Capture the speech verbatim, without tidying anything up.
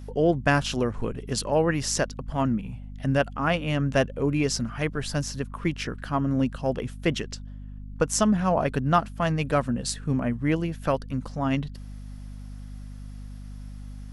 old bachelorhood is already set upon me, and that I am that odious and hypersensitive creature commonly called a fidget, but somehow I could not find the governess whom I really felt inclined to